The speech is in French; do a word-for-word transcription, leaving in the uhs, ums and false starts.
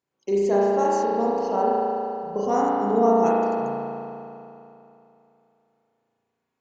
et sa face ventrale brun noirâtre.